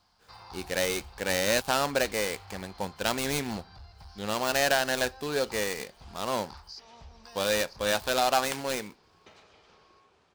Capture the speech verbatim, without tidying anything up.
Y creé, creé esta hambre que, que me encontré a mí mismo. De una manera en el estudio que, mano, puede, puede hacerla ahora mismo y